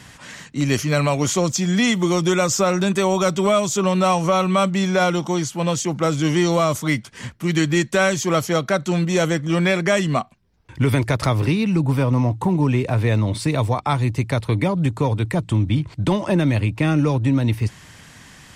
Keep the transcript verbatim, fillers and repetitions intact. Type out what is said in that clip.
Il est finalement ressorti libre de la salle d'interrogatoire selon Narval Mabila, le correspondant sur place de V O A Afrique. Plus de détails sur l'affaire Katumbi avec Lionel Gaïma. Le vingt-quatre avril, le gouvernement congolais avait annoncé avoir arrêté quatre gardes du corps de Katumbi, dont un Américain, lors d'une manifestation.